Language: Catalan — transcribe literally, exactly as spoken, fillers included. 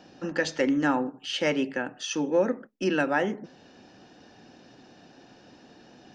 amb Castellnou, Xèrica, Sogorb i la vall de Boí.